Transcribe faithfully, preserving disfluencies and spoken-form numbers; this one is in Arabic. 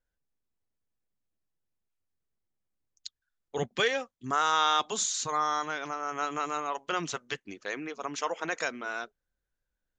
اوروبيه. ما بص، انا انا انا, أنا, أنا, أنا ربنا مثبتني فاهمني، فانا مش هروح هناك. ما